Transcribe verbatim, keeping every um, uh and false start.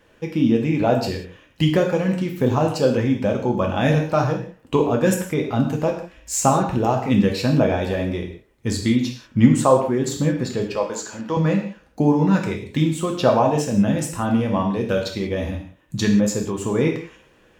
कि यदि राज्य टीकाकरण की फिलहाल चल रही दर को बनाए रखता है तो अगस्त के अंत तक साठ लाख इंजेक्शन लगाए जाएंगे। इस बीच न्यू साउथ वेल्स में पिछले चौबीस घंटों में कोरोना के तीन सौ चवालीस नए स्थानीय मामले दर्ज किए गए हैं, जिनमें से दो सौ एक